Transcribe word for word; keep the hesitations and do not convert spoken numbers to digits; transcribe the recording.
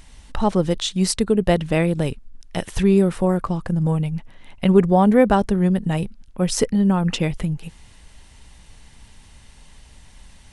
Pavlovich used to go to bed very late, at three or four o'clock in the morning, and would wander about the room at night or sit in an armchair thinking.